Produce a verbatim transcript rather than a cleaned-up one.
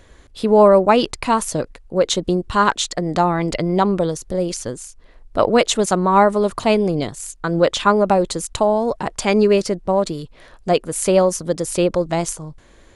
He wore a white cassock which had been patched and darned in numberless places, but which was a marvel of cleanliness, and which hung about his tall, attenuated body like the sails of a disabled vessel.